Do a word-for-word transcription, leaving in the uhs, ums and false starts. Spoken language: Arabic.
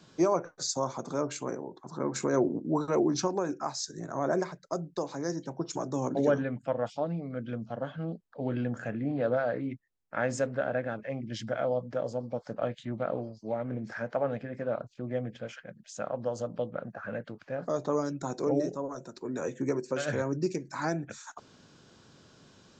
يومك الصراحه هتغير شويه برضه، هتغير شويه و... و... وان شاء الله للاحسن يعني، او على الاقل هتقدر حاجات انت ما كنتش مقدرها قبل هو كده. اللي مفرحاني من اللي مفرحني واللي مخليني بقى ايه، عايز ابدا اراجع الانجليش بقى وابدا اظبط الاي كيو بقى و- واعمل امتحانات. طبعا انا كده كده اي كيو جامد فشخ يعني، بس ابدا اظبط بقى امتحانات وبتاع. اه طبعا انت هتقول لي، هو طبعا انت هتقول لي اي كيو جامد فشخ يعني، مديك امتحان